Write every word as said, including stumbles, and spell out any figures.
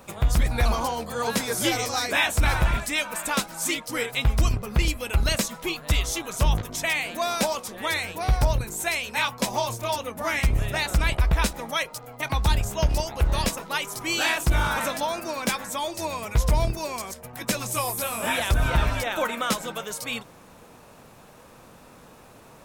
Spitting at my homegirl via satellite. Yeah, last night what we did was top secret, and you wouldn't believe it unless you peeped it. She was off the chain, what? all terrain, what? all insane. Alcohol stole the brain. Last night I copped the right, had my body slow mo, but thoughts of light speed. Last night was a long one, I was on one, a strong one, until it's all done. We out, we out, we out. forty miles over the speed.